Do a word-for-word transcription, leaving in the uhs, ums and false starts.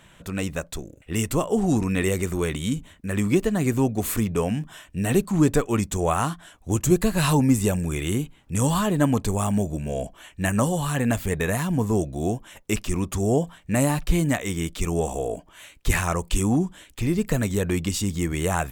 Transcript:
na ithatu. Ritwa Uhuru nĩ rĩa Gĩthweri na riugĩte na Gĩthũngũ freedom na rĩkuĩte ũritũ wa gũtuĩkaga hau museum ĩrĩ nĩho harĩ na mũtĩ wa mũgumo na noho harĩ na bendera ya mũthũngũ ĩkĩrutwo na ya Kenya ĩgĩkĩrwo ho. Kĩharo kĩu kĩririkanagia andũ aingĩ ciĩgiĩ wĩyathi